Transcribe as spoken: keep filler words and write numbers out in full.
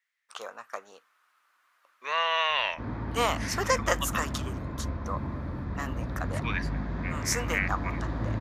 けよ中に。うわでそれだったら使い切れるきっと何年かで。そうですね、うん、住んでんだもんだって。